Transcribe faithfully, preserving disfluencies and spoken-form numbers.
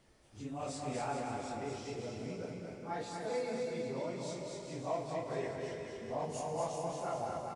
de nós criarmos neste planeta mais três bilhões de novos empregos, novos postos de trabalho.